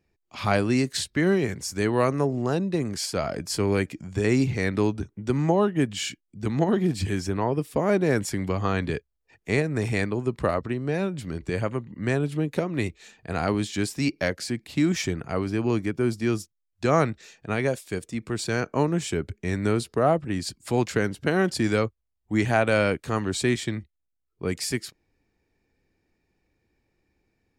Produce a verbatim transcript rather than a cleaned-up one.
highly experienced. They were on the lending side. So like they handled the mortgage, the mortgages and all the financing behind it. And they handle the property management. They have a management company. And I was just the execution. I was able to get those deals done. And I got fifty percent ownership in those properties. Full transparency, though, we had a conversation like six